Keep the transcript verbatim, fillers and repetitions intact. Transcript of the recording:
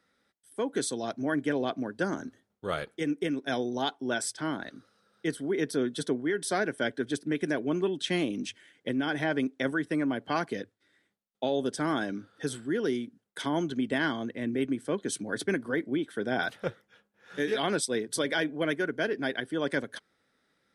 focus a lot more and get a lot more done. Right. In in a lot less time. It's it's a just a weird side effect of just making that one little change and not having everything in my pocket all the time has really calmed me down and made me focus more. It's been a great week for that. It, yeah. Honestly, it's like I when I go to bed at night, I feel like I have a